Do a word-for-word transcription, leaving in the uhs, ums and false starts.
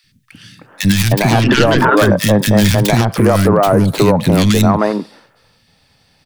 And they have, and to, they have to go up the road, and, and, and they have to go up the road to Rockhampton. I mean,